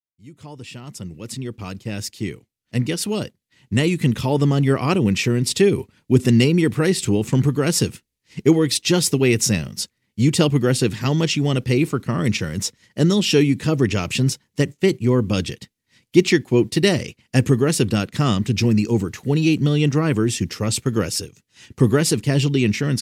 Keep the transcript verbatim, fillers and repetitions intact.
You call the shots on what's in your podcast queue. And guess what? Now you can call them on your auto insurance too with the Name Your Price tool from Progressive. It works just the way it sounds. You tell Progressive how much you want to pay for car insurance, and they'll show you coverage options that fit your budget. Get your quote today at Progressive dot com to join the over twenty-eight million drivers who trust Progressive. Progressive Casualty Insurance